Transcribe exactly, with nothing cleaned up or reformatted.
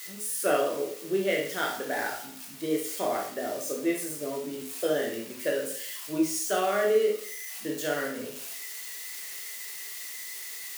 So we hadn't talked about this part though. So this is going to be funny because we started the journey